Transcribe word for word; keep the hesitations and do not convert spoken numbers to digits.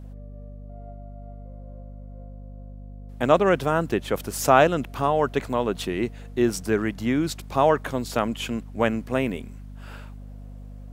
Another advantage of the silent power technology is the reduced power consumption when planing.